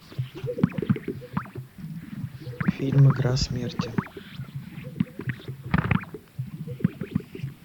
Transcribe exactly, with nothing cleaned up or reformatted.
фильм игра смерти